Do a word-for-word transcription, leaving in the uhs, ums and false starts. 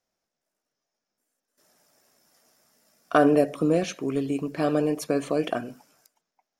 An der Primärspule liegen permanent zwölf Volt an.